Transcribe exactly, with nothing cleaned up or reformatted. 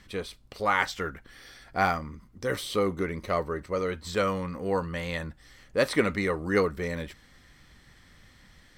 just plastered. Um, they're so good in coverage, whether it's zone or man. That's going to be a real advantage.